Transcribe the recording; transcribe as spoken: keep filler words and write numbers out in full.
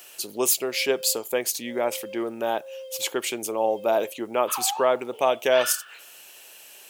of listenership. So thanks to you guys for doing that, subscriptions and all of that. If you have not subscribed to the podcast,